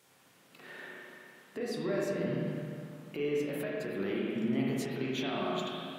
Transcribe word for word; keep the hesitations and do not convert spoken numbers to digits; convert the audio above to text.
This resin is effectively negatively charged.